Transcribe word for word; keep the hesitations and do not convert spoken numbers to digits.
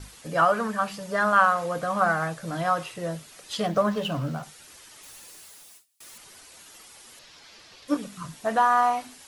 聊了这么长时间了，我等会儿可能要去吃点东西什么的。嗯，好，拜拜。